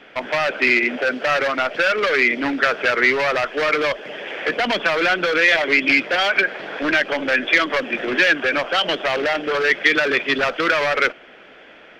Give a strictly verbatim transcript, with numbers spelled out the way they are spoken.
Fati intentaron hacerlo y nunca se arribó al acuerdo. Estamos hablando de habilitar una convención constituyente, no estamos hablando de que la legislatura va a